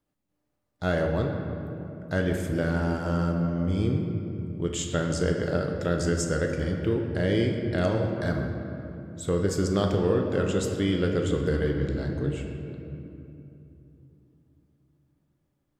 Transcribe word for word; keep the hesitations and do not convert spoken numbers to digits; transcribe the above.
Ayah one, Alif Lam Mim, which translate, uh, translates directly into A L M. So this is not a word, they're just three letters of the Arabian language.